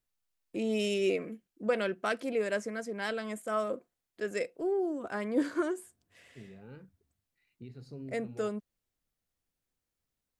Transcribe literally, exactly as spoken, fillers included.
Y bueno, el P A C y Liberación Nacional han estado desde uh, años. Ya. Y esos son como, Entonces,